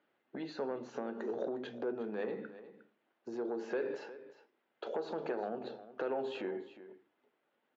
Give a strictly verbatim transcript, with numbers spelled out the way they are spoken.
huit cent vingt-cinq route d'Annonay, zéro sept, trois cent quarante Talencieux.